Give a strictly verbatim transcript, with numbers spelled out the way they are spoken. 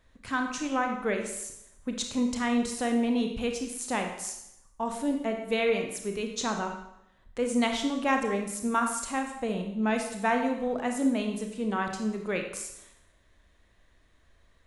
A country like Greece, which contained so many petty states, often at variance with each other, these national gatherings must have been most valuable as a means of uniting the Greeks.